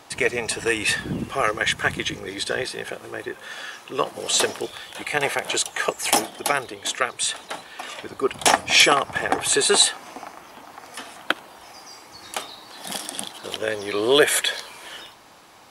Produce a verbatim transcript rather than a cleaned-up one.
To get into these Pyromesh packaging these days, in fact they made it a lot more simple. You can in fact just cut through the banding straps with a good sharp pair of scissors, and then you lift